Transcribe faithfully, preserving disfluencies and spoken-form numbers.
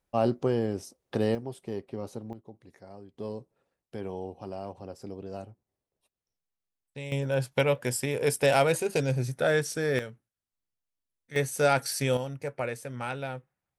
Al, pues creemos que, que va a ser muy complicado y todo, pero ojalá, ojalá se logre dar. Sí, no, espero que sí. Este, a veces se necesita ese, esa acción que parece mala,